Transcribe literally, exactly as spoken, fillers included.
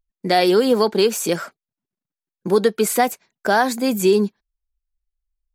Даю его при всех. Буду писать каждый день.